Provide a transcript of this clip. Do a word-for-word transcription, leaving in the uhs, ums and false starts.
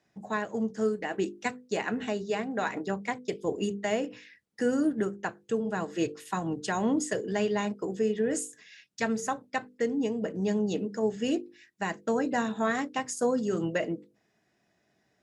khoa ung thư đã bị cắt giảm hay gián đoạn do các dịch vụ y tế cứ được tập trung vào việc phòng chống sự lây lan của virus, chăm sóc cấp tính những bệnh nhân nhiễm Covid và tối đa hóa các số giường bệnh